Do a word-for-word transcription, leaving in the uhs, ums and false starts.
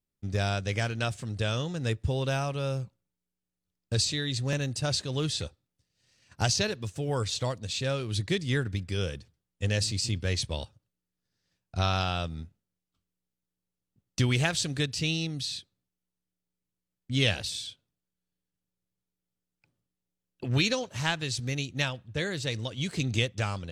Uh, they got enough from Dome, and they pulled out a, a series win in Tuscaloosa. I said it before starting the show. It was a good year to be good in S E C baseball. Um, do we have some good teams? Yes. We don't have as many. Now, there is a lot. You can get dominant.